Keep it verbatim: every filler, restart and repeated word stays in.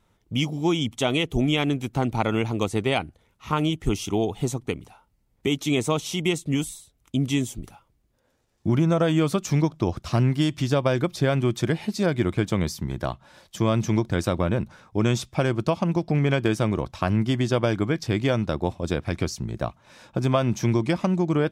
미국의 입장에 동의하는 듯한 발언을 한 것에 대한 항의 표시로 해석됩니다. 베이징에서 씨비에스 뉴스 임진수입니다. 우리나라에 이어서 중국도 단기 비자 발급 제한 조치를 해지하기로 결정했습니다. 주한 중국 대사관은 오는 십팔 일부터 한국 국민을 대상으로 단기 비자 발급을 재개한다고 어제 밝혔습니다. 하지만 중국이 한국으로의